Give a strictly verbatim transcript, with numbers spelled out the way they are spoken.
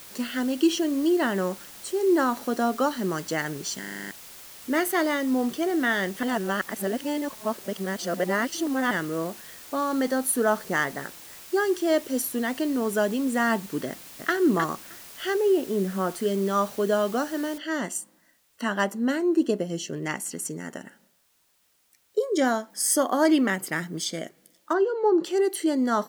که همگیشون میرن و توی ناخودآگاه ما جمع میشن. مثلا ممکنه من فلان و اصلا که نخواهد بکنم به درک شمارم رو با مداد سوراخ کردم یا اینکه پستونک نوزادیم زرد بوده، اما همه اینها توی ناخودآگاه من هست، فقط من دیگه بهشون دسترسی ندارم. اینجا سوالی مطرح میشه، آیا ممکنه توی ناخودآگاه